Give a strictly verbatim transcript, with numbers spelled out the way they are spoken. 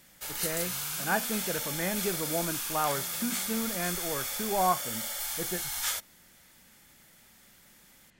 okay? And I think that if a man gives a woman flowers too soon and or too often, it's a